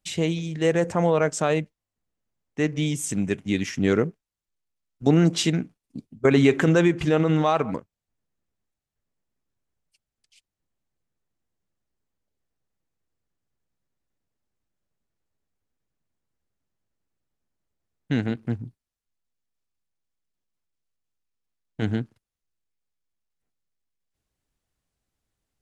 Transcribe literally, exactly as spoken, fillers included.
şeylere tam olarak sahip de değilsindir diye düşünüyorum. Bunun için böyle yakında bir planın var mı? Hı hı hı hı hı